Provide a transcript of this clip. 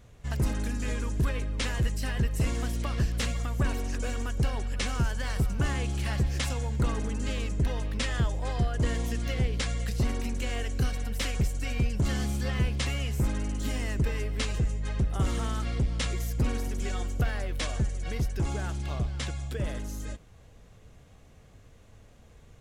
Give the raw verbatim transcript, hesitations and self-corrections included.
I took a little break, now they're trying to take my spot, take my raps, earn my dough, nah that's my cash. So I'm going in, book now, order today, cause you can get a custom sixteen just like this. Yeah baby, uh-huh, exclusively on Fiverr, Mister Rapper, the best.